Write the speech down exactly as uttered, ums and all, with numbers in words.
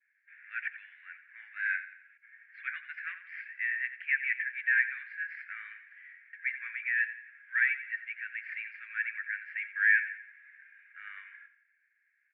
electrical and all that. So I hope this helps. It, it can be a tricky diagnosis. Um, the reason why we get it right is because we've seen so many work on the same brand. Um,